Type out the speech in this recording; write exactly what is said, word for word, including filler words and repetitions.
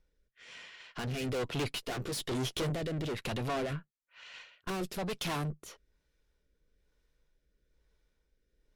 Han hängde upp lyktan på spiken där den brukade vara. Allt var bekant.